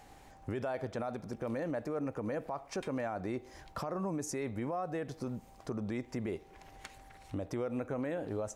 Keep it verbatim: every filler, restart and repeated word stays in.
විධායක ජනාධිපති ක්‍රමය, මැතිවරණ ක්‍රමය, පක්ෂ ක්‍රමය ආදී කරුණු මෙසේ විවාදයට තුඩු දී තිබේ. මැතිවරණ ක්‍රමය